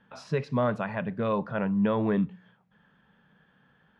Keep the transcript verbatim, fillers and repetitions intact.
Six months I had to go kind of knowing